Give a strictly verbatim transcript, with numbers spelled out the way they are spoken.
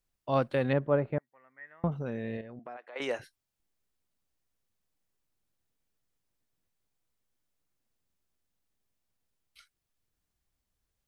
O tener, por ejemplo, por lo menos eh, un paracaídas.